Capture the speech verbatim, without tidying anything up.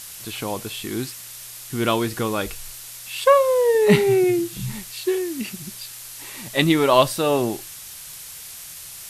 to show all the shoes, he would always go like, sheesh, sheesh. And he would also